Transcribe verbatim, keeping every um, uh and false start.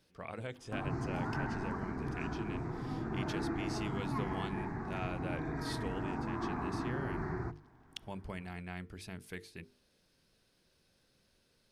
product that uh, catches everyone's attention, and H S B C was the one uh, that stole the attention this year, and one point nine nine percent fixed in